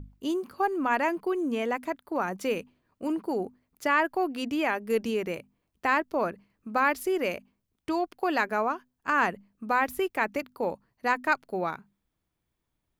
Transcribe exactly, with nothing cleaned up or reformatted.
ᱤᱧ ᱠᱷᱚᱱ ᱢᱟᱨᱟᱝ ᱠᱩᱧ ᱧᱮᱞ ᱟᱠᱟᱫ ᱠᱚᱣᱟ ᱡᱮ ᱩᱱᱠᱩ ᱪᱟᱨ ᱠᱚ ᱜᱤᱰᱤᱭᱟ ᱜᱟᱹᱰᱭᱟᱹ ᱨᱮ, ᱛᱟᱨᱯᱚᱨ ᱵᱟᱹᱲᱥᱤ ᱨᱮ ᱴᱳᱯ ᱠᱚ ᱞᱟᱜᱟᱣᱟ ᱟᱨ ᱵᱟᱹᱲᱥᱤ ᱠᱟᱛᱮᱫ ᱠᱚ ᱨᱟᱠᱟᱵ ᱠᱚᱣᱟ ᱾